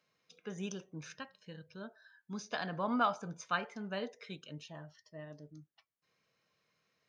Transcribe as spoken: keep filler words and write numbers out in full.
besiedelten Stadtviertel musste eine Bombe aus dem Zweiten Weltkrieg entschärft werden.